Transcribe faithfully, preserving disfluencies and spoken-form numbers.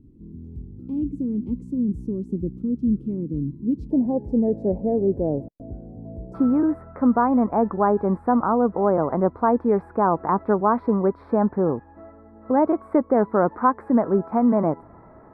Eggs are an excellent source of the protein keratin, which can help to nurture hair regrowth. To use, combine an egg white and some olive oil and apply to your scalp after washing with shampoo. Let it sit there for approximately ten minutes.